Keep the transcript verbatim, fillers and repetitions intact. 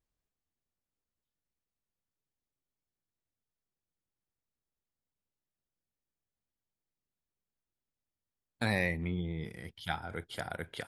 Eh, mi- è chiaro, è chiaro, è chiaro.